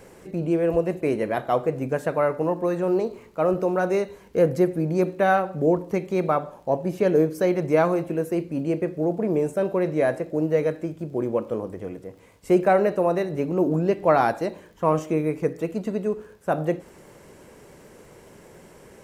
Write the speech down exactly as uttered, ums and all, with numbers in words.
PDF এর মধ্যে পেয়ে যাবে, আর কাউকে জিজ্ঞাসা করার কোনো প্রয়োজন নেই, কারণ তোমাদের যে পিডিএফটা বোর্ড থেকে বা অফিসিয়াল ওয়েবসাইটে দেওয়া হয়েছিল সেই পিডিএফে পুরোপুরি মেনশন করে দেওয়া আছে কোন জায়গা থেকে কী পরিবর্তন হতে চলেছে। সেই কারণে তোমাদের যেগুলো উল্লেখ করা আছে সংস্কৃতের ক্ষেত্রে কিছু কিছু সাবজেক্ট